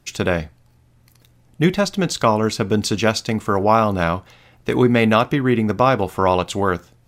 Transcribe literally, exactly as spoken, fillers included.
today. New Testament scholars have been suggesting for a while now that we may not be reading the Bible for all it's worth.